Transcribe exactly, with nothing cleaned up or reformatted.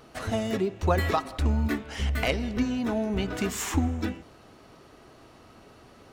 Après les poils partout, elle dit non mais t'es fou.